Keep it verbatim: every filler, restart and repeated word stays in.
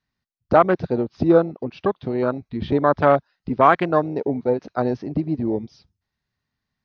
Damit reduzieren und strukturieren die Schemata die wahrgenommene Umwelt eines Individuums.